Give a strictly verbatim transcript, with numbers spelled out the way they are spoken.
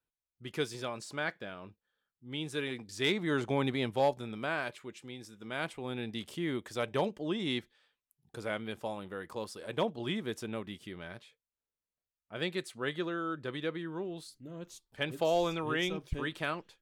because he's on SmackDown, means that Xavier is going to be involved in the match, which means that the match will end in D Q, because I don't believe, because I haven't been following very closely, I don't believe it's a no D Q match. I think it's regular W W E rules. No, it's pinfall it's, in the ring, three pin- count.